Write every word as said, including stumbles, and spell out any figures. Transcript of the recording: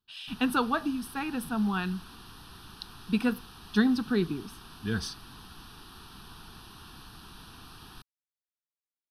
And so what do you say to someone, because dreams are previews. Yes.